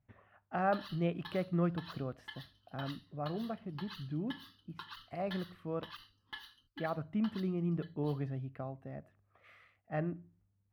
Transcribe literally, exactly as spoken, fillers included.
Um, nee, ik kijk nooit op grootste. Um, waarom dat je dit doet, is eigenlijk voor ja, de tintelingen in de ogen, zeg ik altijd. En